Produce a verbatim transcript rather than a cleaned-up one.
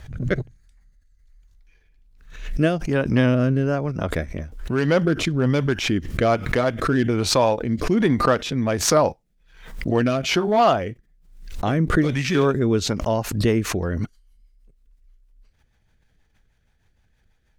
No, yeah, no, I knew that one. Okay, yeah. Remember, remember, Chief, God, God created us all, including Crutch and myself. We're not sure why. I'm pretty sure it was an off day for him.